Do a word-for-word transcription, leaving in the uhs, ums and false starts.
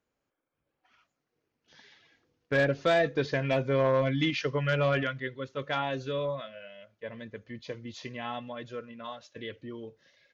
Perfetto, sei andato liscio come l'olio anche in questo caso. Eh, chiaramente più ci avviciniamo ai giorni nostri e più